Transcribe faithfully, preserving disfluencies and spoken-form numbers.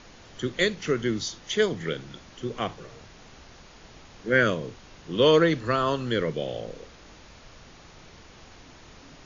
to introduce children to opera. Well, Laurie Brown Mirabal.